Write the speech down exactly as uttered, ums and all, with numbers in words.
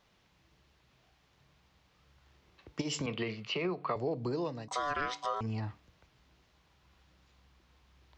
Песни для детей, у кого было на день рождения.